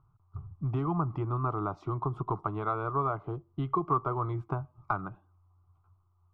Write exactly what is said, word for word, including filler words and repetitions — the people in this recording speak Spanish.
Diego mantiene una relación con su compañera de rodaje y coprotagonista, Ana.